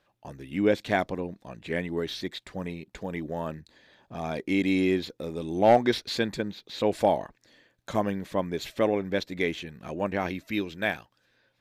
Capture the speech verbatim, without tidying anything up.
on the U S Capitol on January sixth, twenty twenty-one. Uh, it is uh, the longest sentence so far coming from this federal investigation. I wonder how he feels now